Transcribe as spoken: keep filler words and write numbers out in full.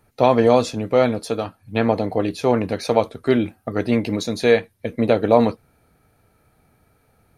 Taavi Aas on juba öelnud seda, et nemad on koalitsioonideks avatud küll, aga tingimus on see, et midagi lammutatakse.